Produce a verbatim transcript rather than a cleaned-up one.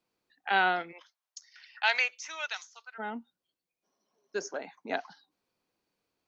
Um, I made two of them. Flip it around. This way. Yeah.